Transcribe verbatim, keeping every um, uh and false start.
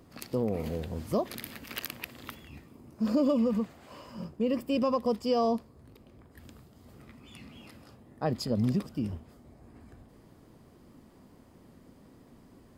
どうぞ。ミルクティーパパこっちよ。あれ違う、ミルクティーよ。